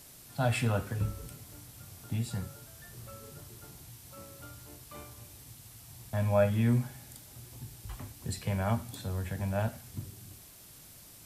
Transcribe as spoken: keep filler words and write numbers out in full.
It's actually like pretty decent. N Y U just came out, so we're checking that.